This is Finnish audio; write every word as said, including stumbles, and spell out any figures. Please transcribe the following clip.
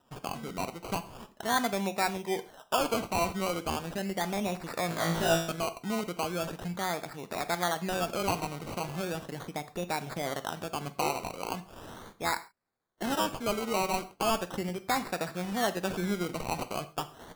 mitä se tarkoittaa. Raamatun mukaan niin oikeastaan jos luovutaan, niin se mitä menestys on, on se, että me muutetaan Jeesuksen kaltaisuuteen. Ja tavallaan, että meidän elämä niin saa heijastella sitä, että ketä me seurataan, ketä me palvellaan. Ja heräsi kyllä lyhyen ajatuksiin niin tästä, koska se herätti tosi hyvin tuossa, että